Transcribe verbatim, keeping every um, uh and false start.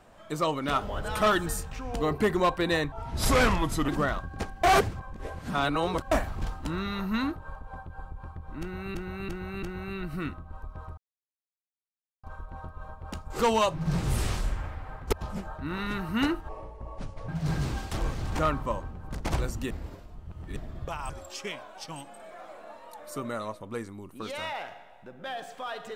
It's over now. It's curtains. We're gonna pick him up and then slam him to the ground. I know him. Mm-hmm. Mm-hmm. Go up. Mm-hmm. Done for. Let's get it. Bob the champ, chump. Still, man, I lost my blazing mood the first yeah, time. Yeah, the best fight in